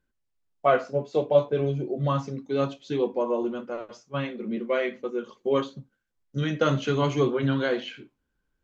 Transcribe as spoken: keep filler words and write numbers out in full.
Parece, uma pessoa pode ter o, o máximo de cuidados possível, pode alimentar-se bem, dormir bem, fazer reforço. No entanto, chega ao jogo, venham gajos